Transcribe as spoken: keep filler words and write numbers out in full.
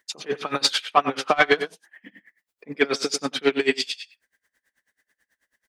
ist auf jeden Fall eine spannende Frage. Ich denke, dass das natürlich